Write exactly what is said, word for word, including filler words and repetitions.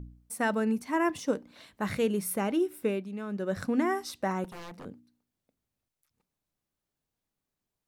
عصبانی ترم شد و خیلی سریع فردیناندو به خونه‌اش برگردوند.